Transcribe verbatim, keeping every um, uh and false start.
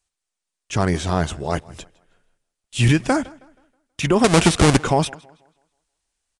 Johnny's eyes widened. You did that? Do you know how much it's going to cost?